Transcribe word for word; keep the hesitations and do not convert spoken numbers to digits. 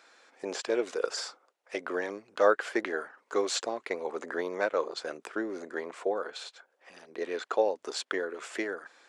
Instead of this, a grim, dark figure goes stalking over the green meadows and through the green forest, and it is called the Spirit of Fear.